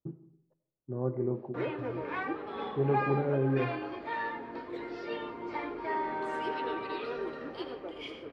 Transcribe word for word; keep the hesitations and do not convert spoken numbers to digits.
No, qué loco, qué locura la vida. Sí, pero, pero lo importante.